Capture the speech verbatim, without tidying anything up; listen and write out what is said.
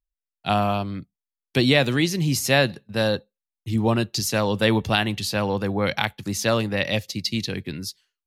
Um, but yeah, the reason he said that he wanted to sell, or they were planning to sell, or they were actively selling their F T T tokens